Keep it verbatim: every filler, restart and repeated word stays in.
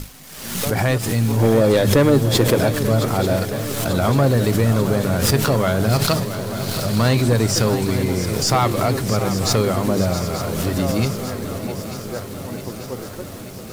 بحيث إنه هو يعتمد بشكل أكبر على العملاء اللي بينه وبينها ثقة وعلاقة، ما يقدر يسوي، صعب أكبر إنه يسوي عملاء جديدين.